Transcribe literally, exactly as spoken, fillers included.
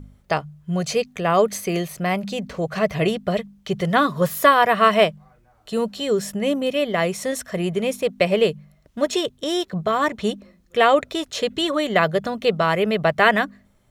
तब मुझे cloud salesman की धोखाधड़ी पर कितना गुस्सा आ रहा है, क्योंकि उसने मेरे लाइसेंस खरीदने से पहले मुझे एक बार भी क्लाउड की छिपी हुई लागतों के बारे में बताना